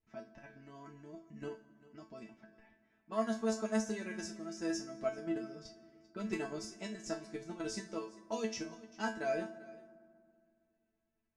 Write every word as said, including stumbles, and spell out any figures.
faltar, no, no, no, no podían faltar. Vámonos pues con esto, yo regreso con ustedes en un par de minutos. Continuamos en el Soundscapes número ciento ocho a través